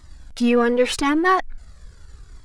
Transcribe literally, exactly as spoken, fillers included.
Do you understand that?